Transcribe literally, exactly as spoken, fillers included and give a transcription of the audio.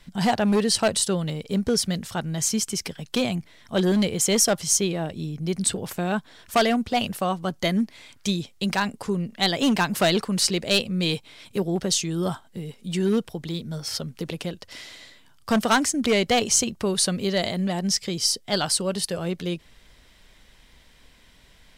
Og her der mødtes højtstående embedsmænd fra den nazistiske regering og ledende S S-officerer i nitten toogfyrre for at lave en plan for, hvordan de engang kunne, eller en gang for alle kunne slippe af med Europas jøder, øh, jødeproblemet, som det blev kaldt. Konferencen bliver i dag set på som et af anden verdenskrigs allersorteste øjeblik.